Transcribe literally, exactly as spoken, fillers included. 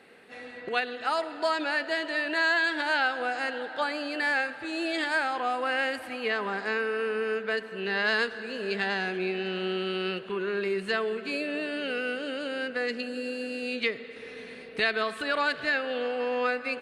والأرض مددناها وألقينا فيها رواسي وأنبتنا فيها من كل زوج بهيج تبصرة وذكرى